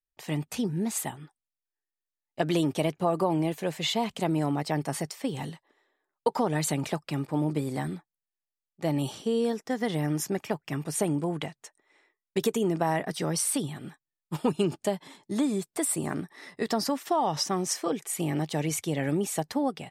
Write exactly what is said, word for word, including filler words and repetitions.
för en timme sedan. Jag blinkar ett par gånger för att försäkra mig om att jag inte har sett fel och kollar sedan klockan på mobilen. Den är helt överens med klockan på sängbordet, vilket innebär att jag är sen. Och inte lite sen, utan så fasansfullt sen att jag riskerar att missa tåget.